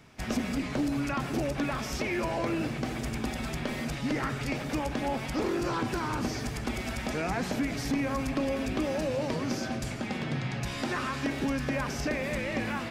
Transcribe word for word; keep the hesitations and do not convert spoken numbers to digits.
Una población y aquí como ratas asfixiándonos nadie puede hacer